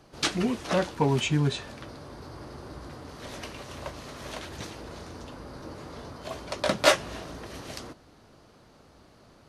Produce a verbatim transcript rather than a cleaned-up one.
Вот так получилось.